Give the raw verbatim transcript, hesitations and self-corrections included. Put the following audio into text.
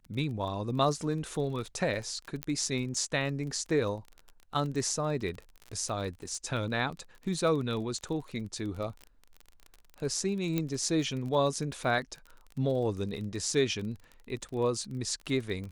Meanwhile, the muslined form of Tess could be seen standing still, undecided, beside this turnout whose owner was talking to her. Her seeming indecision was, in fact, more than indecision, it was misgiving.